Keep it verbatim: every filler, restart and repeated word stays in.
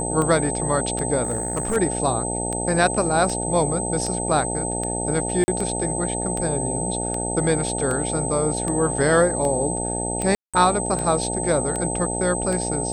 were ready to march together, a pretty flock, and at the last moment Missus Blackett and a few distinguished companions, the ministers and those who were very old, came out of the house together and took their places.